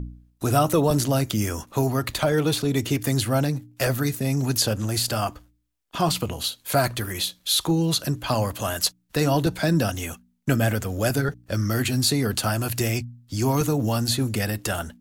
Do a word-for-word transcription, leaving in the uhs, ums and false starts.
Without the ones like you, who work tirelessly to keep things running, everything would suddenly stop. Hospitals, factories, schools, and power plants, they all depend on you. No matter the weather, emergency, or time of day, you're the ones who get it done.